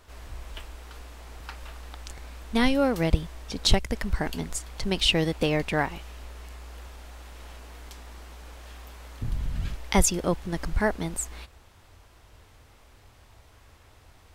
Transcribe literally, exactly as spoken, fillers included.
Now you are ready to check the compartments to make sure that they are dry. As you open the compartments,